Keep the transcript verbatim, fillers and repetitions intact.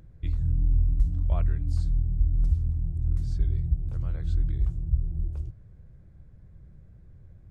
quadrants of the city. There might actually be